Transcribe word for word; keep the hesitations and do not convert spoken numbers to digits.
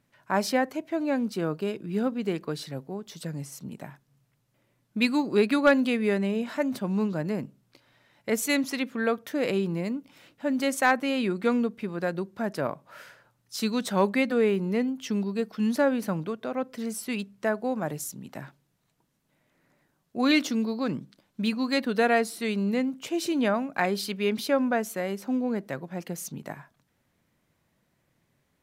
아시아 태평양 지역에 위협이 될 것이라고 주장했습니다. 미국 외교관계위원회의 한 전문가는 에스엠 쓰리 블록 투 에이는 현재 사드의 요격 높이보다 높아져 지구 저궤도에 있는 중국의 군사위성도 떨어뜨릴 수 있다고 말했습니다. 오일 중국은 미국에 도달할 수 있는 최신형 아이씨비엠 시험 발사에 성공했다고 밝혔습니다.